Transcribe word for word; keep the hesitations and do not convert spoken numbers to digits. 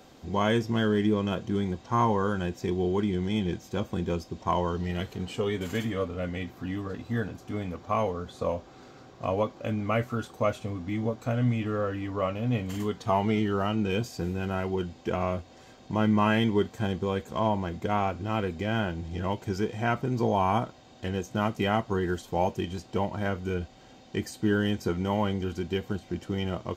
why is my radio not doing the power? And I'd say, well, what do you mean? It definitely does the power. I mean, I can show you the video that I made for you right here, and it's doing the power. So uh, what? And my first question would be, what kind of meter are you running? And you would tell me you're on this, and then I would, uh, my mind would kind of be like, oh my God, not again, you know, because it happens a lot, and it's not the operator's fault. They just don't have the experience of knowing there's a difference between a, a